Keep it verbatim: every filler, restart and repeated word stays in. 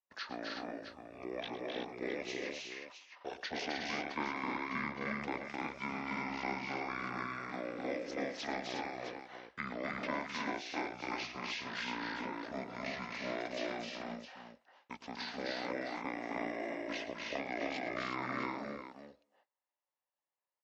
čo môže pomôcť a čo sa týka života, tak je zajímavé i hodnotia sa, myslím si, že obchodní vytvárajú. Je to človek, by som povedal, z mieru.